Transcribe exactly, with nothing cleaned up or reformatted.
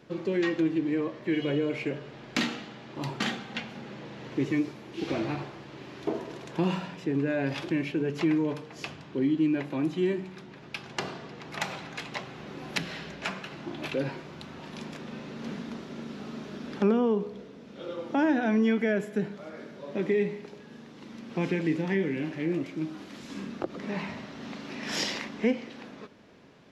多余的东西没有，就是把钥匙啊，就先不管它。好，现在正式的进入我预定的房间。好的。Hello. Hello. Hi, I'm new guest. Hi. OK. 哦，这里头还有人，还有人声。哎。哎。